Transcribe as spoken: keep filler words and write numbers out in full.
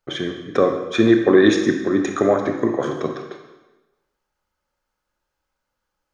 mida seni pole Eesti poliitikamaastikul kasutatud.